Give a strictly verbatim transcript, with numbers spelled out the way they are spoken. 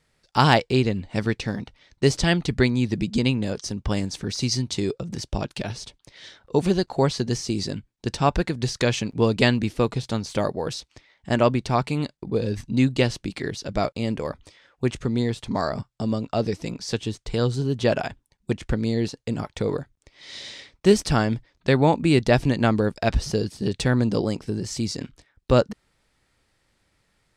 I, Aiden, have returned, this time to bring you the beginning notes and plans for Season two of this podcast. Over the course of this season, the topic of discussion will again be focused on Star Wars, and I'll be talking with new guest speakers about Andor, which premieres tomorrow, among other things such as Tales of the Jedi, which premieres in October. This time, there won't be a definite number of episodes to determine the length of the season, but